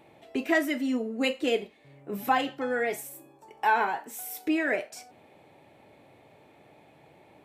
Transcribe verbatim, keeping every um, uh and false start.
because of you, wicked, viperous uh, spirit.